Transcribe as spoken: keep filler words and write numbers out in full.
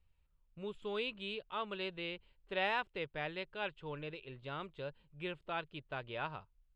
मुसौई गी हमले दे त्रै हफ्ते पैह्‌ले घर छोड़ने दे इल्जाम च गिरफ्तार कीता गेआ हा।